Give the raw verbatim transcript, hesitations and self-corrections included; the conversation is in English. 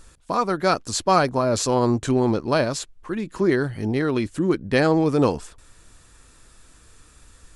Father got the spyglass on to him at last, pretty clear, and nearly threw it down with an oath.